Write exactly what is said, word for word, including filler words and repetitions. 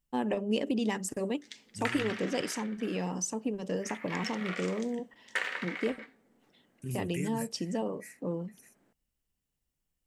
ờ, đồng nghĩa với đi làm sớm ấy. Sau khi mà tớ dậy xong thì ờ, sau khi mà tớ giặt quần áo xong thì tớ ngủ tiếp. Đi Thế là ngủ đến tiếp uh, lại. chín giờ. Ừ.